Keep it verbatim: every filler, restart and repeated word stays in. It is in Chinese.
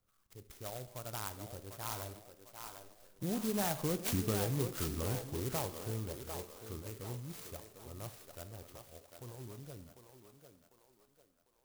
这瓢泼的大雨可就下来了。无计奈何，几个人就只能回到村尾了。只为等雨小了呢，咱再走，不能轮着雨。